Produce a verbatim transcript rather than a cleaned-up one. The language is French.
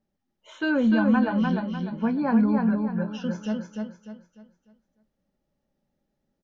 Ceux ayant mal à Jésus voyaient à l'aube leurs chaussettes